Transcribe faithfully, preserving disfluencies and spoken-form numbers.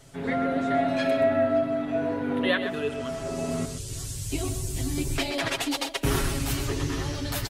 Yeah, I can do this one.